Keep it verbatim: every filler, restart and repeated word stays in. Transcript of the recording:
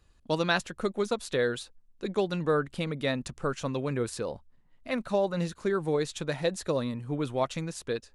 While the master cook was upstairs, the golden bird came again to perch on the windowsill, and called in his clear voice to the head scullion who was watching the spit,